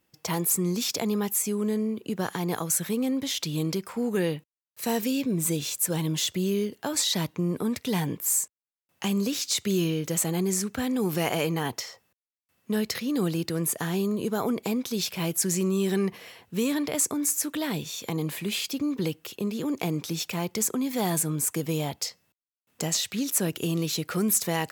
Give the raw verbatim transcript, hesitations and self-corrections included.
tanzen Lichtanimationen über eine aus Ringen bestehende Kugel, verweben sich zu einem Spiel aus Schatten und Glanz. Ein Lichtspiel, das an eine Supernova erinnert. Neutrino lädt uns ein, über Unendlichkeit zu sinnieren, während es uns zugleich einen flüchtigen Blick in die Unendlichkeit des Universums gewährt. Das spielzeugähnliche Kunstwerk